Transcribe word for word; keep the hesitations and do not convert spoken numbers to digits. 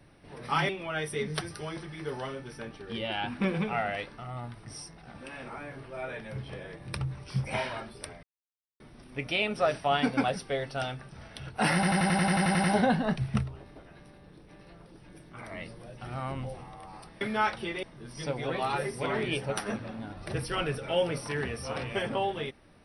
I when I say this is going to be the run of the century. Yeah. All right. Um. Man, I am glad I know Jay. That's all I'm saying. The games I find in my spare time. All right. Um. I'm not kidding. There's gonna so be a lot of. What are you hooked in? This run is only serious. So yeah. Only.